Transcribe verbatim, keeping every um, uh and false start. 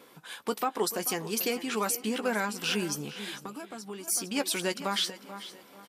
Вот вопрос, Татьяна, если я вижу вас первый раз в жизни, могу я позволить себе обсуждать ваш